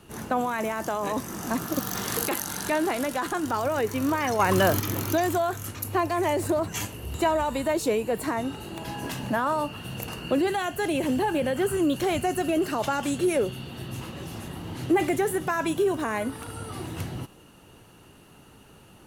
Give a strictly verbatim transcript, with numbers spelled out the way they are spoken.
どうもありがとう。刚刚才那个汉堡肉已经卖完了，所以说他刚才说叫 Robbie 再选一个餐。然后我觉得这里很特别的，就是你可以在这边烤 B B Q， 那个就是 B B Q 盘。